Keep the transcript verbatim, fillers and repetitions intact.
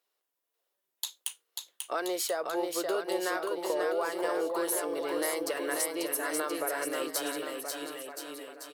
Onitsha bụ obodo dị n'akụkụ ọwụwa anyanwụ nke osimiri Niger na steeti Anambra, Nigeria.